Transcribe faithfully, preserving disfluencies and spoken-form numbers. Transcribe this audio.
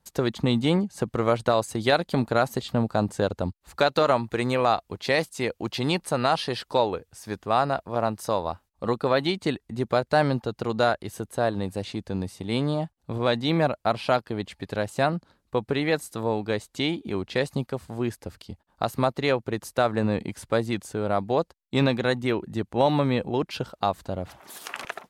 Выставочный день сопровождался ярким красочным концертом, в котором приняла участие ученица нашей школы Светлана Воронцова, руководитель Департамента труда и социальной защиты населения Владимир Аршакович Петросян поприветствовал гостей и участников выставки, осмотрел представленную экспозицию работ и наградил дипломами лучших авторов.